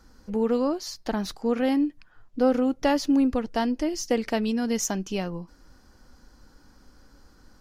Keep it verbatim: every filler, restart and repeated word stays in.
Burgos transcurren dos rutas muy importantes del Camino de Santiago.